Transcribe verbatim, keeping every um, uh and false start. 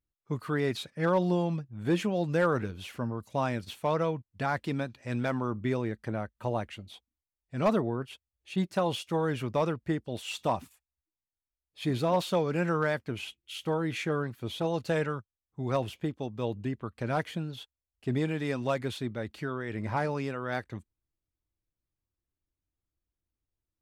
who creates heirloom visual narratives from her clients' photo, document, and memorabilia collections. In other words, she tells stories with other people's stuff. She's also an interactive story-sharing facilitator who helps people build deeper connections, community, and legacy by curating highly interactive